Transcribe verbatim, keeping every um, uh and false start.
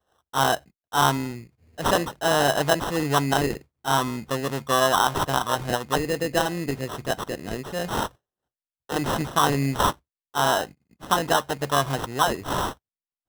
uh, um, event, uh, eventually one night, um, the little girl asks to have her hair braided again because she gets noticed, and she finds, uh, finds out that the girl has lice,